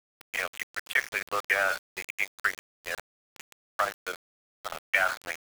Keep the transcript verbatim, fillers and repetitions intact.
you know, if you particularly look at the increase in price of uh, gasoline